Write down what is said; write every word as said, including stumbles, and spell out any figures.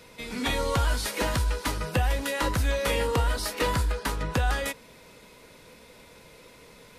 Милашка, дай мне ответ. Милашка, дай.